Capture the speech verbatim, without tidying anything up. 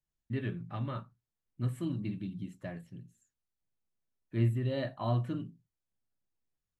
Bilirim ama nasıl bir bilgi istersiniz? Vezire altın